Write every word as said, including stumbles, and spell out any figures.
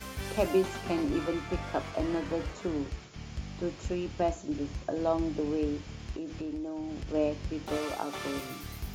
Cabbies can even pick up another two to three passengers along the way if they know where people are going.